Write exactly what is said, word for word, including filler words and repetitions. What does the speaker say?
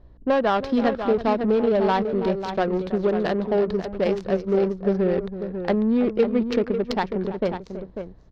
No doubt he had fought out many a life and death struggle to win and hold his place as lord of the herd, and knew every trick of attack and defence.